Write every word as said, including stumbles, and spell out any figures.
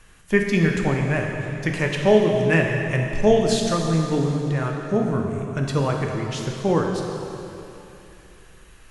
fifteen or twenty men to catch hold of the net and pull the struggling balloon down over me until I could reach the cords.